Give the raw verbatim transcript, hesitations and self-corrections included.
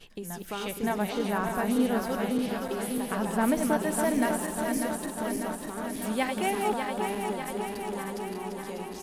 i na všechna vaše zásadní rozhodnutí a zamyslete se nad tím, z jakého